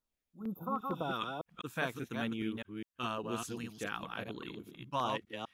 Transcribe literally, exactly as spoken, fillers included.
We talked about the fact that the menu uh, was leaked out, I believe, but